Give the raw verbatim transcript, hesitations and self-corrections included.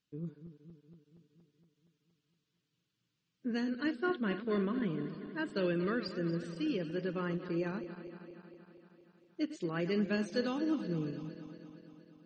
Then I felt my poor mind, as though immersed in the sea of the divine fiat. Its light invested all of me.